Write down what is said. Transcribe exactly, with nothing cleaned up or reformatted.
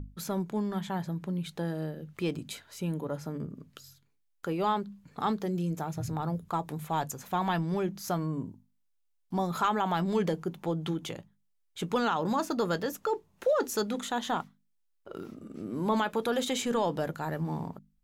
să-mi pun așa, să-mi pun niște piedici singură, să-mi, că eu am, am tendința asta să mă arunc cu capul în față, să fac mai mult, să mă înham la mai mult decât pot duce. Și până la urmă să dovedesc că pot să duc și așa. Mă mai potolește și Robert, care mă